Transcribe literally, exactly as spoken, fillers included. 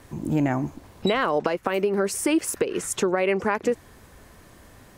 you know. Now, by finding her safe space to write and practice.